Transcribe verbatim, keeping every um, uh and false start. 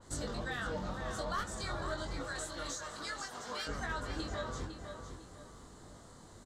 hit the ground. So last year we were looking for a solution. You're with big crowds of people.